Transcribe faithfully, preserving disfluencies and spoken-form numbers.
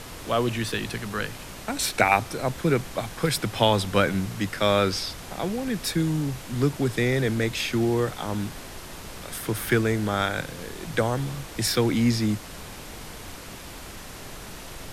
Why would you say you took a break? I stopped. I put a, I pushed the pause button because I wanted to look within and make sure I'm fulfilling my dharma. It's so easy